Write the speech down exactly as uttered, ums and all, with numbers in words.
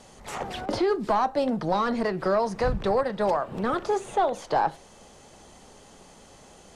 Two bopping, blonde-headed girls go door to door, not to sell stuff,